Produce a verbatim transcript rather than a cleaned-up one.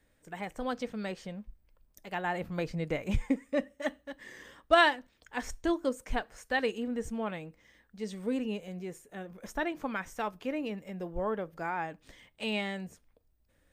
So I have so much information. I got a lot of information today. But I still was kept studying, even this morning, just reading it and just uh, studying for myself, getting in, in the Word of God. And